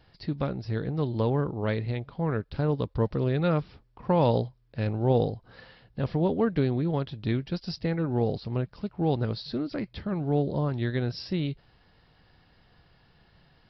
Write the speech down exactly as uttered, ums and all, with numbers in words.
two buttons here in the lower right hand corner, titled appropriately enough, Crawl and Roll. Now for what we're doing, we want to do just a standard roll. So I'm going to click roll. Now as soon as I turn roll on, you're going to see